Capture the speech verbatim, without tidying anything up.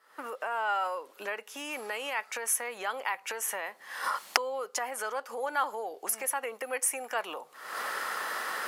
लड़की नई एक्ट्रेस है, यंग एक्ट्रेस है, तो चाहे ज़रूरत हो ना हो उसके साथ इंटीमेट सीन कर लो।